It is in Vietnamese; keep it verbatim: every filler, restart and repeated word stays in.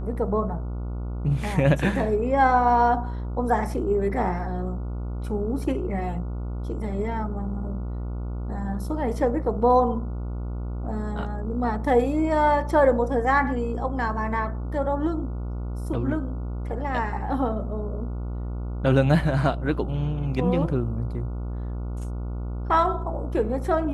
Thích carbon à? À, chị thấy uh, ông già chị với cả chú chị này, chị thấy uh, uh, suốt ngày chơi với carbon, uh, à. nhưng mà thấy uh, chơi được một thời gian thì ông nào bà nào cũng kêu đau lưng, sụn lưng, thế là uh, uh. đau lưng á, nó cũng dính chấn thương chị. Không, không kiểu như chơi